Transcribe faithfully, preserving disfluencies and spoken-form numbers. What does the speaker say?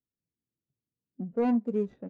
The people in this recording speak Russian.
Дом Гриши.